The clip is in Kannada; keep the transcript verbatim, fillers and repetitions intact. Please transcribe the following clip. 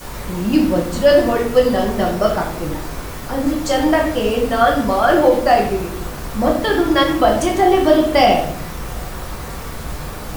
ಈ ವಜ್ರದ ಹೊಳಪನ್ನು ನಂಗೆ ನಂಬಕ್ಕಾಗ್ತಿಲ್ಲ. ಅದ್ರ ಚಂದಕ್ಕೆ ನಾನು ಮಾರು ಹೋಗ್ತಾ ಇದ್ದೀನಿ, ಮತ್ತದು ನನ್ನ ಬಜೆಟಲ್ಲೇ ಬರುತ್ತೆ.